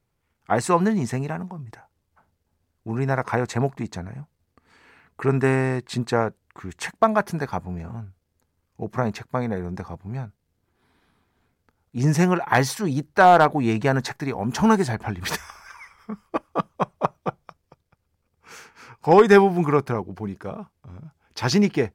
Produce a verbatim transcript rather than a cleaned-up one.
알 수 없는 인생이라는 겁니다. 우리나라 가요 제목도 있잖아요. 그런데 진짜 그 책방 같은 데 가보면, 오프라인 책방이나 이런 데 가보면 인생을 알 수 있다라고 얘기하는 책들이 엄청나게 잘 팔립니다. 거의 대부분 그렇더라고 보니까. 자신 있게